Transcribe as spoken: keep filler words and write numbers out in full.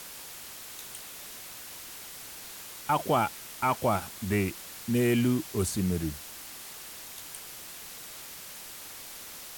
Akwa akwa dị n'elu osimiri.